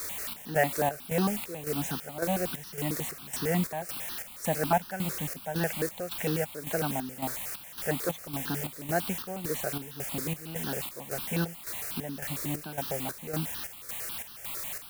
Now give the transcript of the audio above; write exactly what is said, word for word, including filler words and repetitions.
La declaración que nos aprobaron de presidentes y presidentas se remarcan los principales retos que hoy afronta la humanidad. Retos como el cambio climático, el desarrollo sostenible, la despoblación, el envejecimiento de la población,